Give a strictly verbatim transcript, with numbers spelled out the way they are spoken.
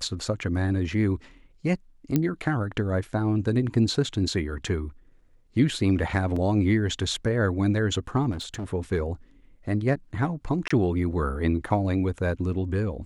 acts of such a man as you, yet in your character I found an inconsistency or two. You seem to have long years to spare when there's a promise to fulfill, and yet how punctual you were in calling with that little bill.